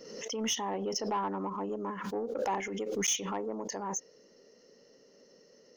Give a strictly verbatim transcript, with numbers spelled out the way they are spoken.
گفتیم شرایط برنامه‌های محبوب بر روی گوشی‌های متوسط